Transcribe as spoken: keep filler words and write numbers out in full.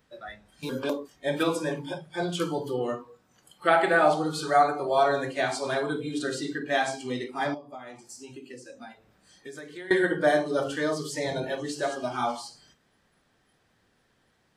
and built, and built an impenetrable door. Crocodiles would have surrounded the water in the castle, and I would have used our secret passageway to climb up vines and sneak a kiss at night. As I carried her to bed, we left trails of sand on every step of the house.